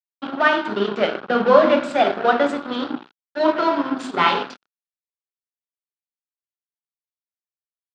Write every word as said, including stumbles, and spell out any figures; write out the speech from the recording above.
quite later. The word itself, what does it mean? Photo means light.